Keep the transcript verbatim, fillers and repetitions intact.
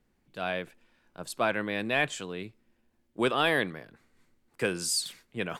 dive of Spider-Man naturally with Iron Man. Because, you know,